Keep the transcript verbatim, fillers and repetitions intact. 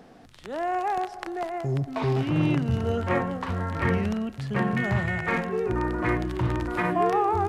Just let me love you tonight. For